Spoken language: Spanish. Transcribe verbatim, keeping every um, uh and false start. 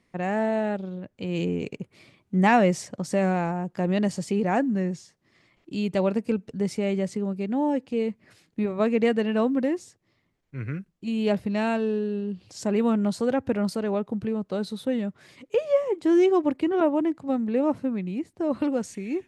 parar eh, naves, o sea, camiones así grandes. Y te acuerdas que él decía ella así como que no, es que mi papá quería tener hombres Ujú. y al final salimos nosotras, pero nosotros igual cumplimos todos esos sueños. Ella, yo digo, ¿por qué no la ponen como emblema feminista o algo así?